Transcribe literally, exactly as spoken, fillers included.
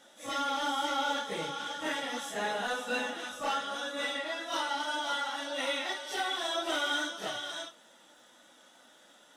फाते हैं सब पाने वाले चमक